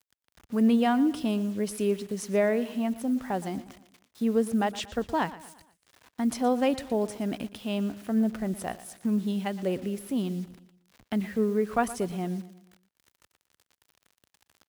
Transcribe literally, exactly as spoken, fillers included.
When the young king received this very handsome present, he was much perplexed, until they told him it came from the princess whom he had lately seen, and who requested him